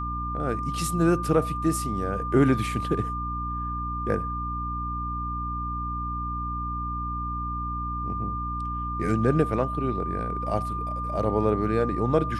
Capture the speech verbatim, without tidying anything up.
Ha, ikisinde de trafiktesin ya. Öyle düşün. Yani. Hı hı. Ya önlerine falan kırıyorlar ya. Artık arabaları böyle yani onlar